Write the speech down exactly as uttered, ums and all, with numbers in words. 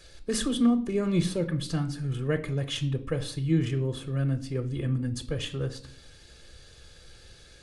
This was not the only circumstance whose recollection depressed the usual serenity of the eminent specialist.